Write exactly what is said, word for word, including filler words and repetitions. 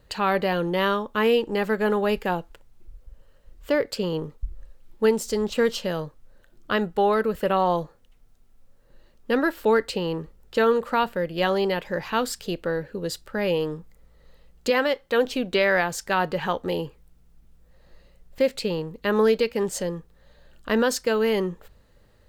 Tar down now, I ain't never gonna wake up. thirteen. Winston Churchill. I'm bored with it all. Number fourteen. Joan Crawford yelling at her housekeeper who was praying. Damn it, don't you dare ask God to help me. fifteen. Emily Dickinson. I must go in.